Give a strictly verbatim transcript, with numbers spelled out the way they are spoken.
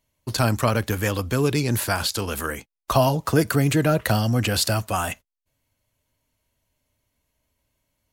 Time product availability and fast delivery. Call, click Grainger dot com or just stop by.